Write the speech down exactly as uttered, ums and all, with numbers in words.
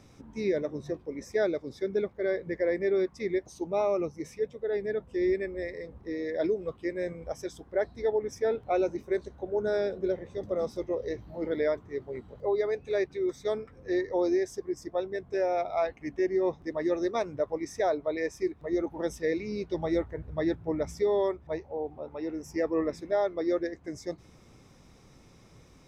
La función policial, la función de los de Carabineros de Chile, sumado a los dieciocho carabineros que vienen, eh, eh, alumnos que vienen a hacer su práctica policial a las diferentes comunas de la región, para nosotros es muy relevante y es muy importante. Obviamente la distribución eh, obedece principalmente a, a criterios de mayor demanda policial, vale decir, mayor ocurrencia de delitos, mayor, mayor población, may, o mayor densidad poblacional, mayor extensión